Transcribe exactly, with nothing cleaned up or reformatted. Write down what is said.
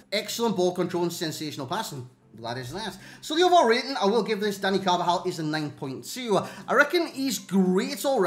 Excellent ball control and sensational passing. That is that. So the overall rating I will give this Dani Carvajal is a nine point two. I reckon he's great all